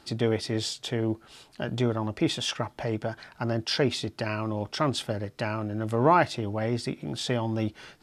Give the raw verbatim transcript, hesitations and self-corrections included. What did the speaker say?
To do it is to uh, do it on a piece of scrap paper and then trace it down or transfer it down in a variety of ways that you can see on the